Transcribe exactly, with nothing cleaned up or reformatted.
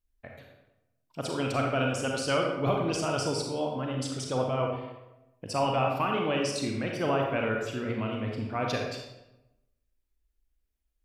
That's what we're going to talk about in this episode. Welcome to Side Hustle School. My name is Chris Guillebeau. It's all about finding ways to make your life better through a money-making project.